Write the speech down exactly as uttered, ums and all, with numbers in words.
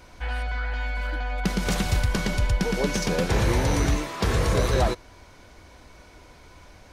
one seventy.